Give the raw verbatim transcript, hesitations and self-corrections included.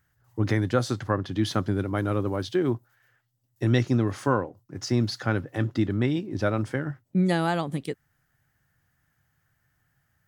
or getting the Justice Department to do something that it might not otherwise do, in making the referral. It seems kind of empty to me. Is that unfair? No, I don't think it.